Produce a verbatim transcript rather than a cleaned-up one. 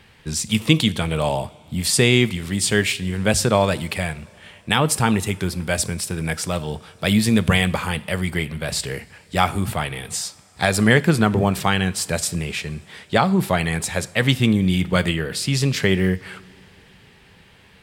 You think you've done it all. You've saved, you've researched, and you've invested all that you can. Now it's time to take those investments to the next level by using the brand behind every great investor, Yahoo Finance. As America's number one finance destination, Yahoo Finance has everything you need, whether you're a seasoned trader